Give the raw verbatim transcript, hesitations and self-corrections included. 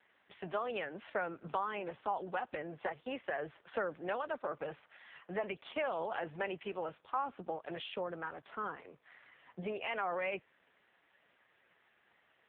civilians from buying assault weapons that he says serve no other purpose than to kill as many people as possible in a short amount of time. The N R A